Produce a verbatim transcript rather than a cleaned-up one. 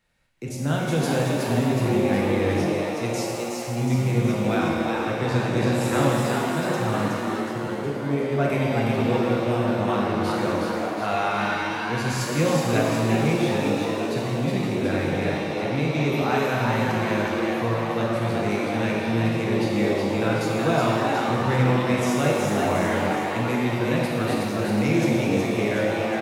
It's not just that it's communicating ideas, it's, it's communicating them well. Like there's a, there's a talent, not a talent, like anything, you can look at one or one of those skills. Uh, there's a skill to that communication to communicate that idea. And maybe if I have an idea for electricity and I communicate it to you not so well, your brain will be slightly wired. And maybe the next person is an amazing communicator.